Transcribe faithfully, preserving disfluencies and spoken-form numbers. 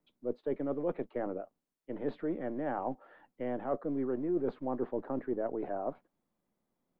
let's take another look at Canada in history and now, and how can we renew this wonderful country that we have.